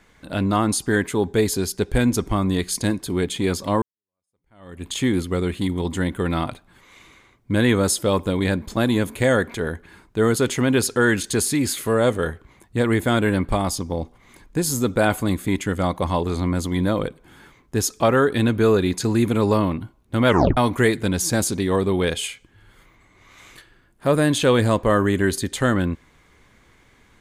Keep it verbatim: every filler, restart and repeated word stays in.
A non-spiritual basis depends upon the extent to which he has already the power to choose whether he will drink or not. Many of us felt that we had plenty of character. There was a tremendous urge to cease forever, yet we found it impossible. This is the baffling feature of alcoholism as we know it. This utter inability to leave it alone, no matter how great the necessity or the wish. How then shall we help our readers determine